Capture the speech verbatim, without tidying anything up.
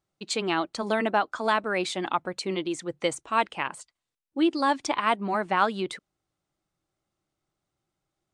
reaching out to learn about collaboration opportunities with this podcast. We'd love to add more value to